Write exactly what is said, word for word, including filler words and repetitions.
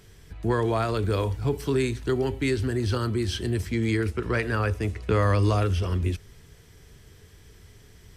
were a while ago. Hopefully there won't be as many zombies in a few years, but right now I think there are a lot of zombies.